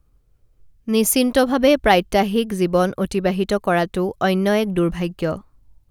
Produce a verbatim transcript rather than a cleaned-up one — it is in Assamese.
নিশ্চিন্তভাৱে প্ৰাত্যাহিক জীৱন অতিবাহিত কৰাটো অন্য এক দুৰ্ভাগ্য